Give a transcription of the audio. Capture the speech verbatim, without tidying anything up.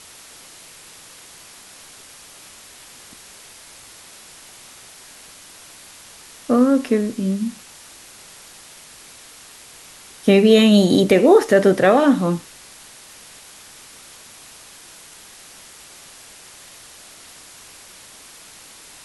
Oh, qué bien. Qué bien. ¿Y, y te gusta tu trabajo?